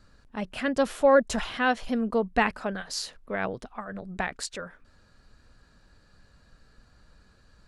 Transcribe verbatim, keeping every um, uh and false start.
I can't afford to have him go back on us, growled Arnold Baxter.